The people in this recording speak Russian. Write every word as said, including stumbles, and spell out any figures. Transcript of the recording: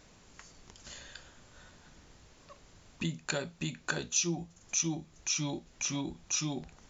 пика пикачу чу чу чу чу